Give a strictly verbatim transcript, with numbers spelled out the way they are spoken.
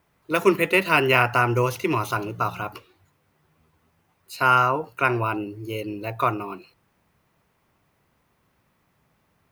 แล้วคุณเพชรได้ทานยาตามโดสที่หมอสั่งหรือเปล่าครับ เช้า กลางวัน เย็น และก่อนนอน